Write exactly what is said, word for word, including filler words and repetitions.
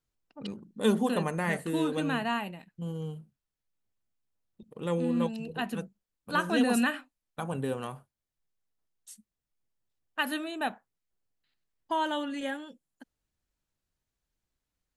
เออพูดเกิดกับมันได้คือแบบพูดมันขึ้นมาได้เนี่ยอืมเราอืมเราอาจจะเรารักเหมือเราเรียกว่านเดิมนะรักเหมือนเดิมเนาะอาจจะมีแบบพอเราเลี้ยง